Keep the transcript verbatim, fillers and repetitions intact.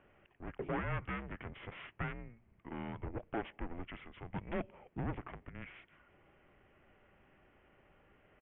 With the Y R, then we can suspend uh, the workers' privileges and so on, but not all the companies.